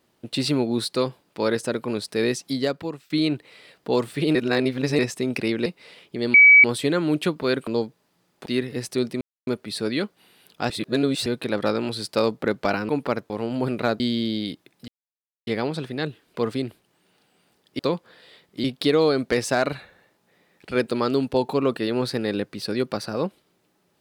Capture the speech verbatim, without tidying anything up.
Muchísimo gusto poder estar con ustedes y ya por fin, por fin la Influencer está increíble y me emociona mucho poder compartir este último episodio. Así ven un episodio que la verdad hemos estado preparando compartir por un buen rato y llegamos al final, por fin. Y quiero empezar retomando un poco lo que vimos en el episodio pasado.